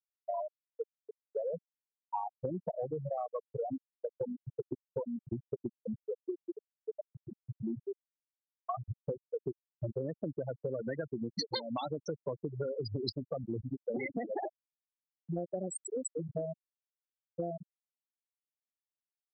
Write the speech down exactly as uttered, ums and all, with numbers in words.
A ten sa odohráva priamo v takom typickom dystopičnom svete. To nechcem ťahať celé negatívne, ale máš odsek pocit, že som tam blížil. No teraz si, že